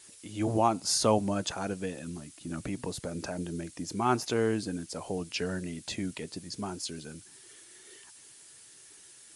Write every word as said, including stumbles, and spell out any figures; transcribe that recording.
you want so much out of it, and like, you know, people spend time to make these monsters, and it's a whole journey to get to these monsters. And